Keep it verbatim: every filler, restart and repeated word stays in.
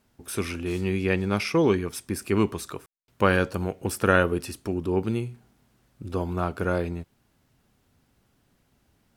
К сожалению, я не нашел ее в списке выпусков, поэтому устраивайтесь поудобней. Дом на окраине.